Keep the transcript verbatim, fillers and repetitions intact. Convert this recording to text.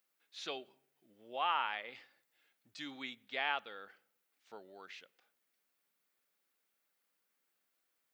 So why do we gather for worship?